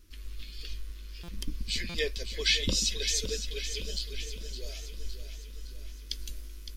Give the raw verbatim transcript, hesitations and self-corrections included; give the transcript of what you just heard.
Juliette approchait ici la sonnette précédente de ce couloir.